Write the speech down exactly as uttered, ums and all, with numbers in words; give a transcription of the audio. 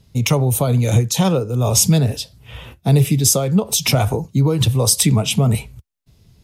any trouble finding a hotel at the last minute. And if you decide not to travel, you won't have lost too much money.